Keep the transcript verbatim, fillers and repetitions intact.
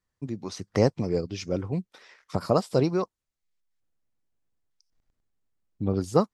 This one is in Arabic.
بيبقوا ستات ما بياخدوش بالهم، فخلاص طريق بيقف. ما بالظبط.